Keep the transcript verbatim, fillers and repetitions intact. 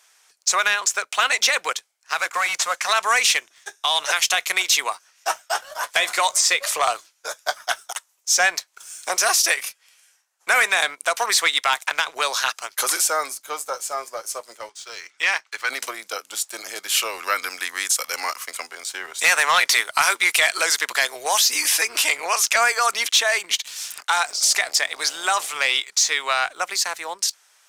to announce that Planet Jedward have agreed to a collaboration on hashtag Konnichiwa. They've got sick flow. Send. Fantastic. Knowing them, they'll probably tweet you back, and that will happen. Because it sounds, because that sounds like something I would say. Yeah. If anybody that just didn't hear the show randomly reads that, they might think I'm being serious. Yeah, they might do. I hope you get loads of people going, what are you thinking? What's going on? You've changed. Uh, Skepta, it was lovely to, uh, lovely to have you on